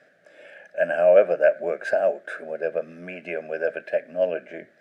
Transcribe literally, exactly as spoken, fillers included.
And however that works out, whatever medium, whatever technology,